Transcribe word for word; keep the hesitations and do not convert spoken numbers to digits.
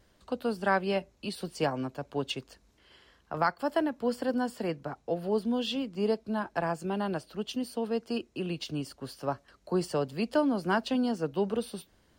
здравје и социјалната почит. Ваквата непосредна средба овозможи директна размена на стручни совети и лични искуства, кои се од витално значење за добро состојание